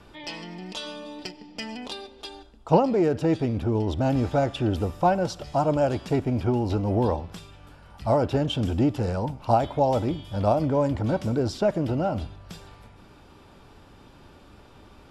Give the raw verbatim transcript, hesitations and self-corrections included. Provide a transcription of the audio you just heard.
Columbia Taping Tools manufactures the finest automatic taping tools in the world. Our attention to detail, high quality, and ongoing commitment is second to none.